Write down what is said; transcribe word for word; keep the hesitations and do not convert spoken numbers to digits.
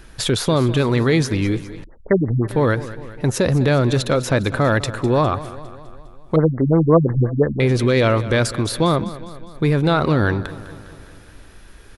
Mister Slum gently raised the youth, carried him forth, and set him down just outside the car to cool off. Whether the young blood has yet made his way out of Bascom Swamp, we have not learned.